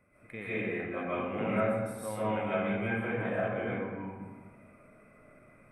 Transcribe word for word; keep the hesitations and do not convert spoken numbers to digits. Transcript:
que las vacunas son la misma enfermedad, pero